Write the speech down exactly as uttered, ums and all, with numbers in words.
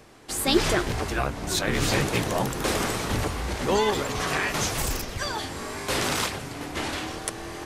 Sanctum. Did I say anything wrong? You're a catch.